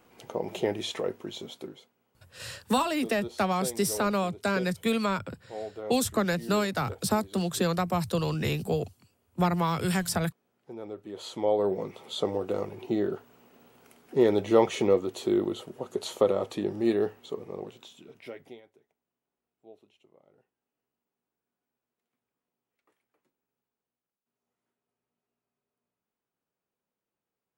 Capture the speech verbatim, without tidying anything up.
I call them candy stripe resistors. Valitettavasti sanoo tämän, että kyllä mä uskon, että noita sattumuksia on tapahtunut niin kuin varmaan yhdeksälle. And then there'd be a smaller one somewhere down in here. And the junction of the two is what gets fed out to your meter. So in other words, it's a gigantic voltage divider.